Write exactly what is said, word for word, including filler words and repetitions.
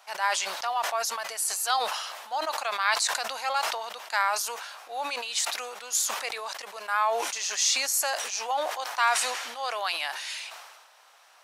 Então, após uma decisão monocromática do relator do caso, o ministro do Superior Tribunal de Justiça, João Otávio Noronha.